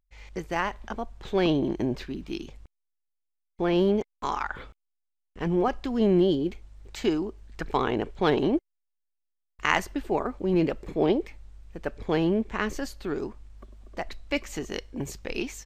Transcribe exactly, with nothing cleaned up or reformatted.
is that of a plane in three D. Plane R. And what do we need to define a plane? As before, we need a point that the plane passes through that fixes it in space.